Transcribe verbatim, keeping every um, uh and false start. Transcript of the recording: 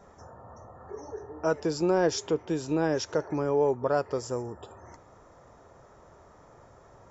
А ты знаешь что ты знаешь как моего брата зовут